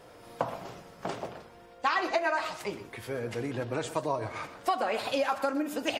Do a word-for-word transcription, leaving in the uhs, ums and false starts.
تعالي هنا رايحه فين؟ كفايه دليله، بلاش فضايح. فضايح ايه اكتر من فضيحه